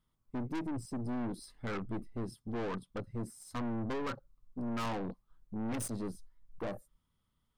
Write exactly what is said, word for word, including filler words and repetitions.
He didn't seduce her with his words, but his subliminal messages did.